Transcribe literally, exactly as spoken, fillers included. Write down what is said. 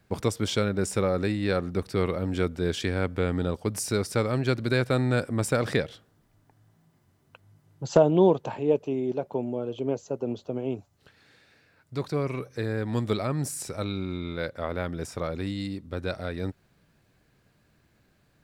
مختص بالشأن الإسرائيلي الدكتور أمجد شهاب من القدس. أستاذ أمجد، بداية مساء الخير. مساء النور، تحياتي لكم ولجميع السادة المستمعين. دكتور، منذ الأمس الإعلام الإسرائيلي بدأ ين